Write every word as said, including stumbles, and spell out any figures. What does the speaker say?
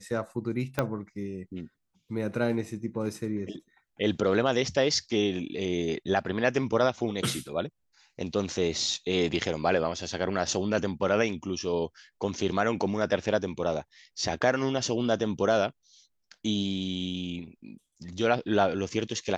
sea futurista porque mm. me atraen ese tipo de series. El, el problema de esta es que eh, la primera temporada fue un éxito, ¿vale? Entonces eh, dijeron, vale, vamos a sacar una segunda temporada, incluso confirmaron como una tercera temporada. Sacaron una segunda temporada y yo la, la, lo cierto es que la